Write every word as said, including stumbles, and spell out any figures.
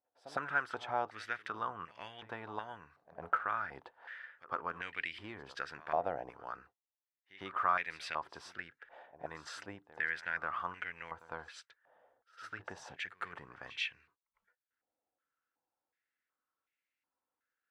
Sometimes the child was left alone all day long and cried, but what nobody hears doesn't bother anyone. He cried himself to sleep, and in sleep there is neither hunger nor thirst. Sleep is such a good invention.